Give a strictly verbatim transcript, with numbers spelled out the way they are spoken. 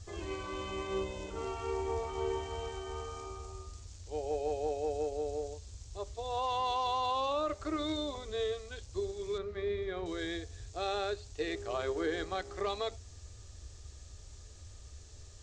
Oh, a far crooning is pulling me away, as take I away my crummock